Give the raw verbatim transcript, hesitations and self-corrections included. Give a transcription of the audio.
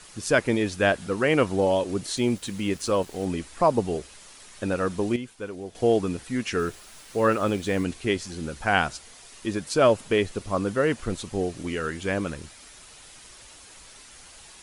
The second is that the reign of law would seem to be itself only probable, and that our belief that it will hold in the future, or in unexamined cases in the past, is itself based upon the very principle we are examining.